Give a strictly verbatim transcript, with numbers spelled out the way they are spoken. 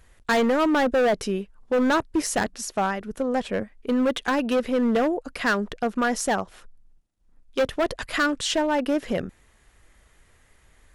I know my Baretti will not be satisfied with a letter in which I give him no account of myself. Yet what account shall I give him?